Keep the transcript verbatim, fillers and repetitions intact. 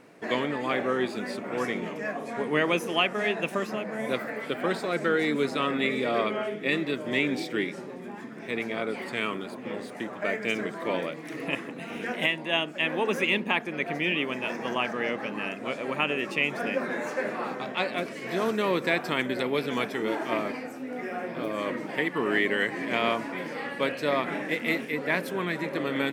Going to libraries and supporting them. Where was the library, the first library? The, the first library was on the uh, end of Main Street, heading out of town, as most people back then would call it. and um, and what was the impact in the community when the, the library opened then? How did it change things? I, I don't know at that time because I wasn't much of a uh, uh, paper reader, uh, but uh, it, it, it, that's when I think the momentum